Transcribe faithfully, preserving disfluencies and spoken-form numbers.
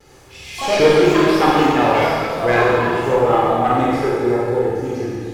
So we do something else rather than just roll out. I want to make sure we have little features